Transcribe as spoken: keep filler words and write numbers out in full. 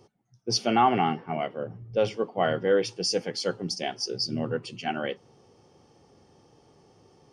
This phenomenon, however, does require very specific circumstances in order to generate.